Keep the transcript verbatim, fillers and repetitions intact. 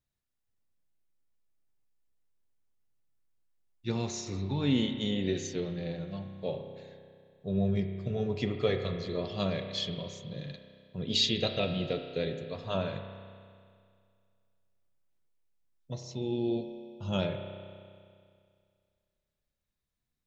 いや、すごいいいですよね。なんか、趣、趣深い感じが、はい、しますね。この石畳だったりとか、はい。まあ、そう、はい。